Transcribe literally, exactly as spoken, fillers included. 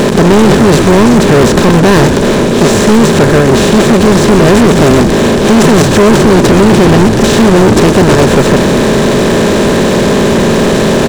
The man who has wronged her has come back. He sings for her and she forgives him everything and hastens joyfully to meet him, and she won't take a knife of him.